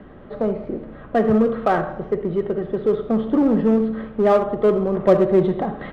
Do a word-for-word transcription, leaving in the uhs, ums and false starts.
desconhecido. Mas é muito fácil você pedir para que as pessoas construam juntos em algo que todo mundo pode acreditar.